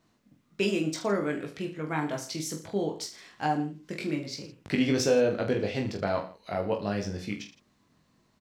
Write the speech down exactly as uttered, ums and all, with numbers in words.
being tolerant of people around us to support um, the community. Could you give us a, a bit of a hint about uh, what lies in the future?